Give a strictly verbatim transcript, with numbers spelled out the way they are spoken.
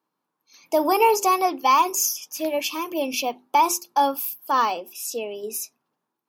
The winners then advanced to the Championship Best of Five series.